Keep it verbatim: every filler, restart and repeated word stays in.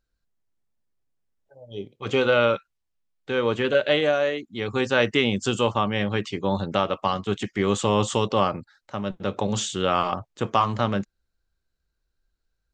对我觉得，对，我觉得 A I 也会在电影制作方面会提供很大的帮助，就比如说缩短他们的工时啊，就帮他们